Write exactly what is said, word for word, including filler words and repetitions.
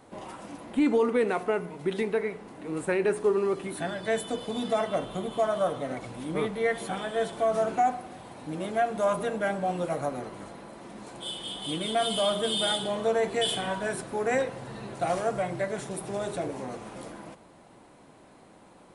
কি বলবেন আপনার বিল্ডিংটাকে স্যানিটাইজ করবেন বা কি? স্যানিটাইজ তো খুবই দরকার, খুবই করা দরকার, এখন ইমিডিয়েট স্যানিটাইজ করা দরকার। মিনিমাম দশ দিন ব্যাংক বন্ধ রাখা দরকার। মিনিমাম দশ দিন ব্যাংক বন্ধ রেখে স্যানিটাইজ করে তারপরে ব্যাংকটাকে সুস্থভাবে চালু করা দরকার।